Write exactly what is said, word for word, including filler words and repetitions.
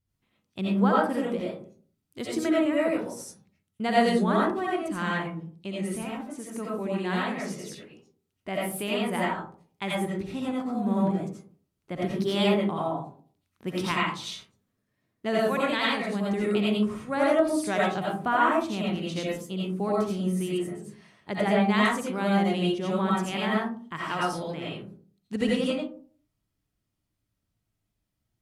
And what could have been? There's too many variables. Now, there's one point in time in the San Francisco forty-niners history that stands out as the pinnacle moment that began it all, the catch. Now, the forty-niners went through an incredible stretch of five championships in fourteen seasons, a dynastic run that made Joe Montana a household name. The beginning